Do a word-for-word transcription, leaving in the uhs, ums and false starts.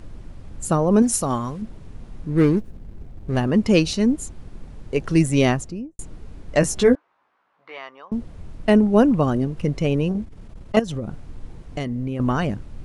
Solomon's Song, Ruth, Lamentations, Ecclesiastes, Esther, Daniel, and one volume containing Ezra and Nehemiah.